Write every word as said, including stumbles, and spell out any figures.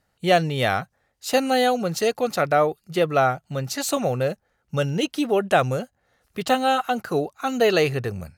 यान्नीआ चेन्नाईआव मोनसे कन्सार्टआव जेब्ला मोनसे समावनो मोननै कीब'र्ड दामो, बिथाङा आंखौ आन्दायलायहोदोंमोन!